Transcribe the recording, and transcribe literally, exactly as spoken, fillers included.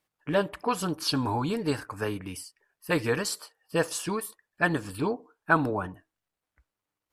Llant kuẓ n tsemhuyin deg teqbaylit: tagrest, tafsut, anebdu, amwan.